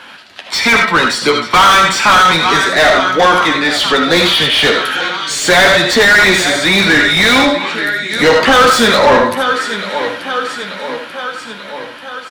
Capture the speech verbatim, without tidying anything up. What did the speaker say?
Temperance, divine timing is at work in this relationship. Sagittarius is either you, your person, or